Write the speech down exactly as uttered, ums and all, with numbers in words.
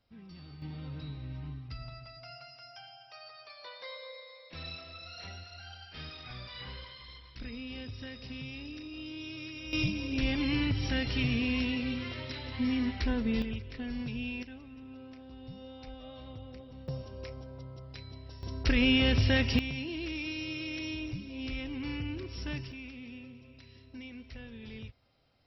പ്രിയ സഖി N സഖി നിൻ കവിളിൽ കണ്ണീരോ പ്രിയ സഖി N സഖി നിൻ കവിളിൽ